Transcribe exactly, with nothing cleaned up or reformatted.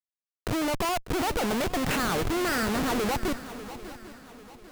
คือแล้วก็คือถ้าเกิดมันไม่เป็นข่าวขึ้นมานะคะหรือว่า